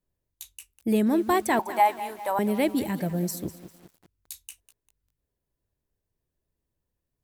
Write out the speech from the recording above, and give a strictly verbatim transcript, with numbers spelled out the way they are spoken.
Lemon fata guda biyu da wani rabi a gabansu.